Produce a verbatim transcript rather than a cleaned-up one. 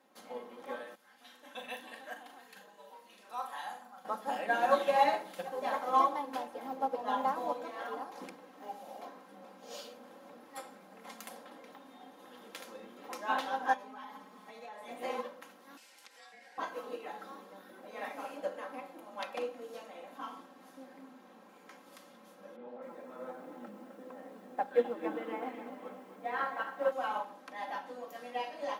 Có thể có thể rồi, ok. Dạ con đang bằng chuyện không bao Việt Nam đá World Cup gì đó. Rồi bây giờ xem xem phát chuẩn bị rồi. Bây giờ lại có ý tưởng nào khác ngoài cái nguyên nhân này nữa không? Tập trung vào camera. Dạ, tập trung vào là tập trung vào camera, cái là